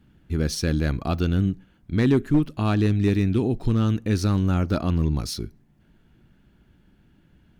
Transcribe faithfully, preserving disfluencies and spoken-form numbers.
ve sellem adının melekût alemlerinde okunan ezanlarda anılması.